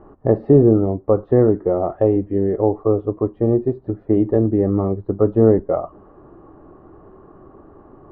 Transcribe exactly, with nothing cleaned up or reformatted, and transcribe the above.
A seasonal budgerigar aviary offers opportunities to feed and be amongst the budgerigar.